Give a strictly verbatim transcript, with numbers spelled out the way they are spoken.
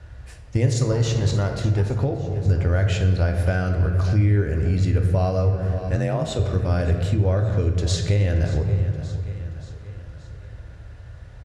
The installation is not too difficult. The directions I found were clear and easy to follow, and they also provide a Q R code to scan that will